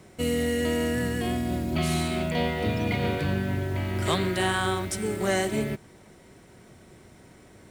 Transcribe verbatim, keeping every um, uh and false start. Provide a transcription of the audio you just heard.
Come down to wedding.